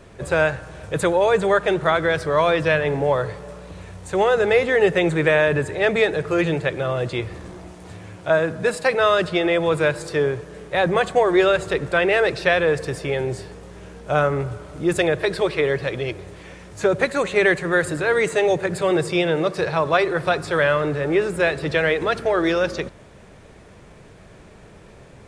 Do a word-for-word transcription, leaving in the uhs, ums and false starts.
It's, a, it's always a work in progress. We're always adding more. So one of the major new things we've added is ambient occlusion technology. Uh, this technology enables us to add much more realistic dynamic shadows to scenes um, using a pixel shader technique. So a pixel shader traverses every single pixel in the scene and looks at how light reflects around and uses that to generate much more realistic